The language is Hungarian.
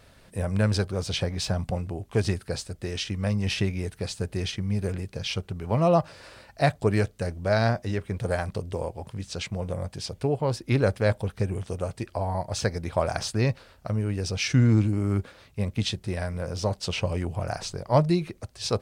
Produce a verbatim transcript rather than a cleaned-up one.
nemzetgazdasági szempontból közétkeztetési, mennyiségi étkeztetési, mirrelítés, stb. Vonala. Ekkor jöttek be egyébként a rántott dolgok vicces módon a Tisza-tóhoz, illetve ekkor került oda a, a szegedi halászlé, ami ugye ez a sűrű, ilyen kicsit ilyen zaccos aljú halászlé. Addig a Tisza